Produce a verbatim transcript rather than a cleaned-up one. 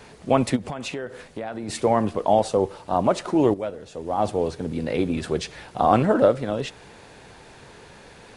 one two punch here. Yeah, these storms, but also uh, much cooler weather. So Roswell is going to be in the eighties, which uh, unheard of. You know, they